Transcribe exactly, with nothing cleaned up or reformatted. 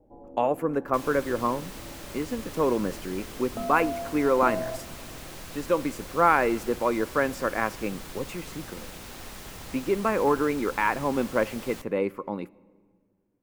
all from the comfort of your home, isn't a total mystery with Byte clear aligners. Just don't be surprised if all your friends start asking, what's your secret? Begin by ordering your at-home impression kit today for only